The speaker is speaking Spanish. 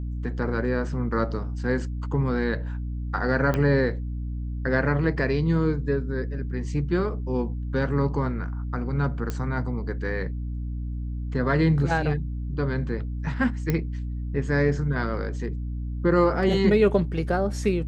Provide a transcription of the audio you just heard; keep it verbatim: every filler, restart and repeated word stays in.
te tardarías un rato. O sea, es como de agarrarle, agarrarle cariño desde el principio o verlo con alguna persona como que te, te vaya Claro, induciendo. Sí, esa es una, sí. Pero es hay, medio complicado, sí.